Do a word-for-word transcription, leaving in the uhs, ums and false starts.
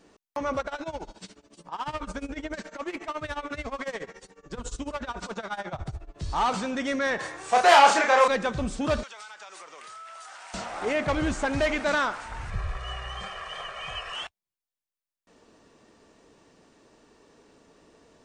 मैं बता दूं, आप जिंदगी में कभी कामयाब नहीं होगे जब सूरज आपको जगाएगा। आप जिंदगी में फतेह हासिल करोगे जब तुम सूरज को जगाना चालू कर दोगे। ये कभी भी संडे की तरह